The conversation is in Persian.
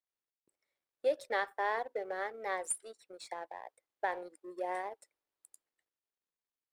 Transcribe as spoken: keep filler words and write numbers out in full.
یک نفر به من نزدیک می‌شود و می‌گوید